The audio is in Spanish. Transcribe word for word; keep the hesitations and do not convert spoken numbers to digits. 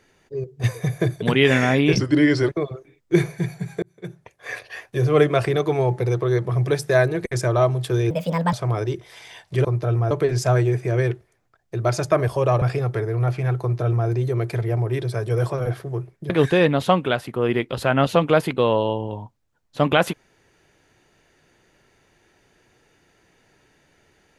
Murieron ahí. Eso tiene que ser como... Yo se me lo imagino como perder, porque por ejemplo este año que se hablaba mucho de, de final Barça-Madrid, yo contra el Madrid lo pensaba y yo decía, a ver, el Barça está mejor ahora, imagino perder una final contra el Madrid, yo me querría morir, o sea, yo dejo de ver fútbol. Yo- Que ustedes no son clásicos directos, o sea, no son clásicos, son clásicos